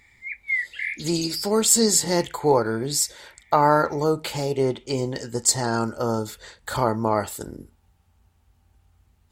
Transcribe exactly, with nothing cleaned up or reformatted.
The force's headquarters are located in the town of Carmarthen.